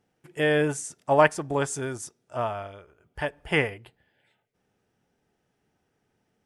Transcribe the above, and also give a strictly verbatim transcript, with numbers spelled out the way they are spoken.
is Alexa Bliss's uh, pet pig.